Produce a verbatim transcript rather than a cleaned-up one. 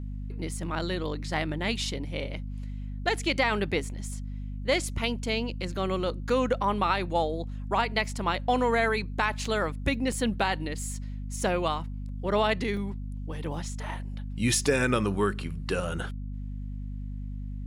in my little examination here. Let's get down to business. This painting is going to look good on my wall, right next to my honorary Bachelor of Bigness and Badness. So, uh, what do I do? Where do I stand? You stand on the work you've done.